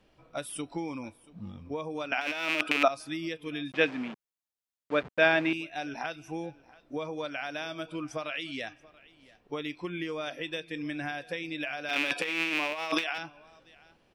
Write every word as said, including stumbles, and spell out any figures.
السكون وهو العلامة الأصلية للجزم، والثاني الحذف وهو العلامة الفرعية. ولكل واحدة من هاتين العلامتين مواضع